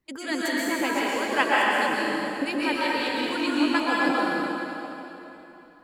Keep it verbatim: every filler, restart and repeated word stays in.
बे गोरोन्थिनि थाखाय जोबोद रागा जोंनानै नै फारनैनि बिखुंखौ लिंहरनांगौ बायदि मोनो।